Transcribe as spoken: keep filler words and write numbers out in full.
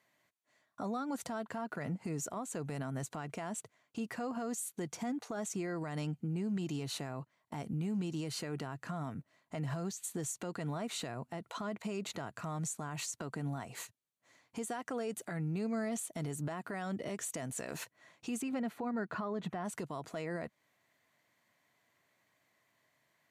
Along with Todd Cochran, who's also been on this podcast, he co-hosts the ten-plus year running New Media Show at new media show dot com and hosts the Spoken Life Show at podpage dot com slash spoken life. His accolades are numerous and his background extensive. He's even a former college basketball player at